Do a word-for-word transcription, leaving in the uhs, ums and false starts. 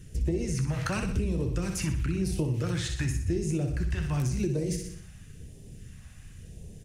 Testezi, măcar prin rotație, prin sondaj, testezi la câteva zile, dar este